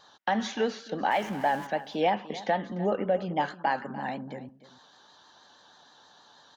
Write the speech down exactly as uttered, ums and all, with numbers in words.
Anschluss zum Eisenbahnverkehr bestand nur über die Nachbargemeinden.